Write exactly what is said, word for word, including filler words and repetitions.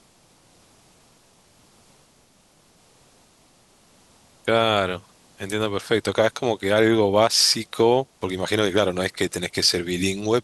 Claro, entiendo perfecto. Acá es como que algo básico, porque imagino que, claro, no es que tenés que ser bilingüe,